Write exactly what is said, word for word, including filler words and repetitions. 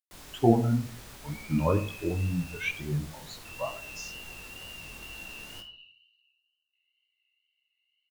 Protonen und Neutronen bestehen aus Quarks.